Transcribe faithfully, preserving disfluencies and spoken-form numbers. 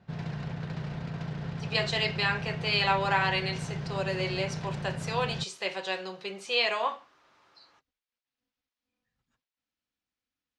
Ti piacerebbe anche a te lavorare nel settore delle esportazioni? Ci stai facendo un pensiero?